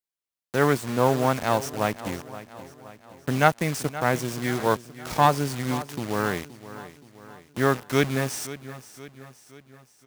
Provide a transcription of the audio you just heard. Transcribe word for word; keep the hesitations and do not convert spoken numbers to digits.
There was no one else like you. For nothing surprises you or causes you to worry. Your goodness